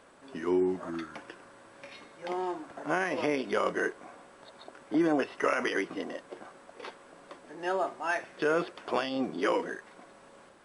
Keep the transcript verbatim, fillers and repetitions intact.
Yogurt. Yum. I hate yogurt. Even with strawberries in it. Vanilla, Mike. Just plain yogurt.